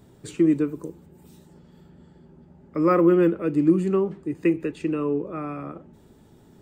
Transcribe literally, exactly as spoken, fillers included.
extremely difficult. A lot of women are delusional. They think that, you know, uh,